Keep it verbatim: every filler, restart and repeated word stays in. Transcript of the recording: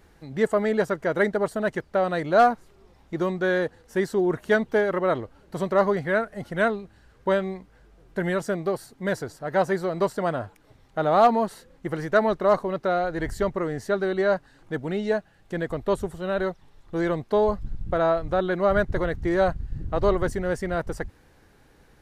diez familias, cerca de treinta personas que estaban aisladas y donde se hizo urgente repararlo. Estos son trabajos que en general, en general pueden terminarse en dos meses. Acá se hizo en dos semanas. Alabamos y felicitamos el trabajo de nuestra Dirección Provincial de Vialidad de Punilla, quienes con todos sus funcionarios lo dieron todo para darle nuevamente conectividad a todos los vecinos y vecinas de este sector.